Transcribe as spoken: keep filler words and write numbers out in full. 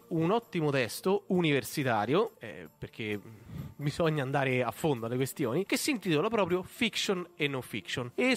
un ottimo testo universitario, eh, perché bisogna andare a fondo alle questioni, che si intitola proprio Fiction e Non Fiction, e